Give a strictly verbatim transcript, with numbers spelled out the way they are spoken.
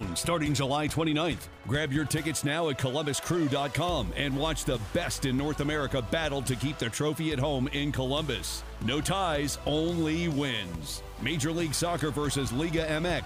Starting July twenty-ninth. Grab your tickets now at Columbus Crew dot com and watch the best in North America battle to keep the trophy at home in Columbus. No ties, only wins. Major League Soccer versus Liga M X